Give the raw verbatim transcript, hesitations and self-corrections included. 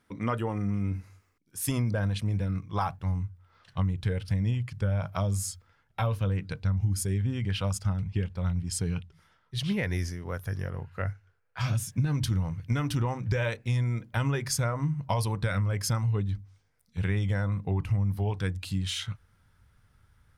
nagyon színben, és minden látom, ami történik, de az elfelejtettem húsz évig, és aztán hirtelen visszajött. És milyen ízű volt a Nyalóka? Hát nem tudom, nem tudom, de én emlékszem, azóta emlékszem, hogy régen otthon volt egy kis